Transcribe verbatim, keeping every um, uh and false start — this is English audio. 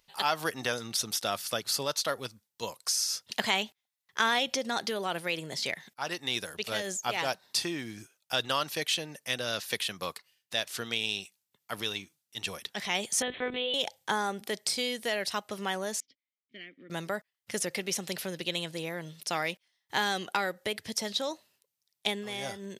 I've written down some stuff. Like, so let's start with books. Okay. I did not do a lot of reading this year. I didn't either. Because, but I've yeah. got two, a nonfiction and a fiction book that for me, I really enjoyed. Okay. So for me, um, the two that are top of my list that I remember, because there could be something from the beginning of the year, and sorry, um, are Big Potential. And then